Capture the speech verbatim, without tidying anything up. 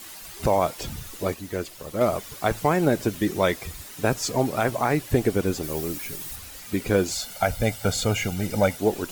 thought, like you guys brought up, I find that to be like, that's, I, I think of it as an illusion, because I think the social media, like what we're